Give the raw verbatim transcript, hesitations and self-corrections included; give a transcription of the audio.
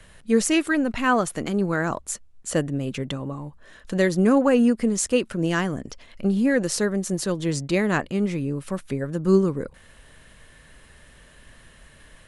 "You're safer in the palace than anywhere else," said the major domo, "for there's no way you can escape from the island, and here the servants and soldiers dare not injure you for fear of the Boolooroo."